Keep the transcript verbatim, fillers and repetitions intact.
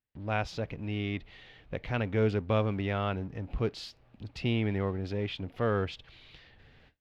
last second need that kind of goes above and beyond and, and puts the team and the organization first.